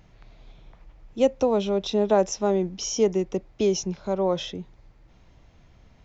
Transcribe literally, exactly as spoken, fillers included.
я тоже очень рад с вами беседы это песнь хороший